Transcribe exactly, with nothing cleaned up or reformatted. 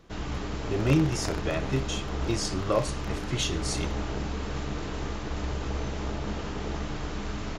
The main disadvantage is lost efficiency.